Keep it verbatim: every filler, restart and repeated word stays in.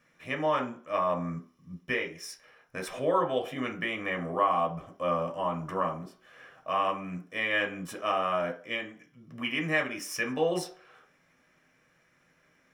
him on um, bass, this horrible human being named Rob uh, on drums, um, and uh, and we didn't have any cymbals.